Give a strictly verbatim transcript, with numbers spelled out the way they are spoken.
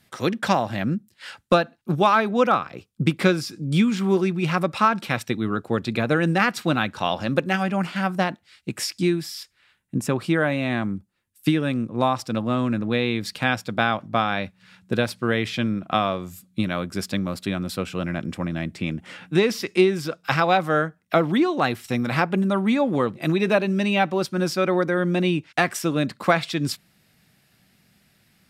could call him, but why would I? Because usually we have a podcast that we record together, and that's when I call him, but now I don't have that excuse. And so here I am, feeling lost and alone in the waves, cast about by the desperation of, you know, existing mostly on the social internet in twenty nineteen. This is, however, a real-life thing that happened in the real world, and we did that in Minneapolis, Minnesota, where there were many excellent questions.